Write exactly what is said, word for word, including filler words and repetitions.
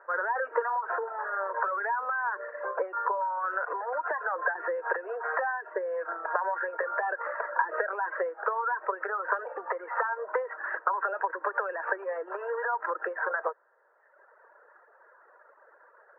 Guardar, hoy tenemos un programa eh, con muchas notas eh, previstas, eh, vamos a intentar hacerlas eh, todas porque creo que son interesantes. Vamos a hablar por supuesto de la Feria del Libro porque es una cosa